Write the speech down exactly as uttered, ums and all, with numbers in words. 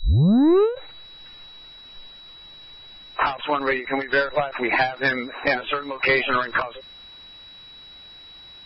House one Radio, can we verify if we have him in a certain location or in custody?